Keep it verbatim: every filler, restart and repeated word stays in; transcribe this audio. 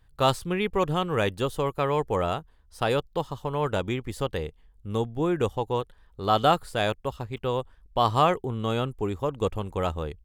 কাশ্মীৰী প্ৰধান ৰাজ্য চৰকাৰৰ পৰা স্বায়ত্তশাসনৰ দাবীৰ পিছতে নব্বৈৰ দশকত লাডাখ স্বায়ত্তশাসিত পাহাৰ উন্নয়ন পৰিষদ গঠন কৰা হয়।